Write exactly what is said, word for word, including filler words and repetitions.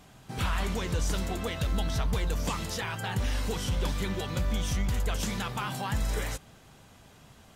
牌为了生活，为了梦想，为了放假单。或许有天我们必须要去那八环。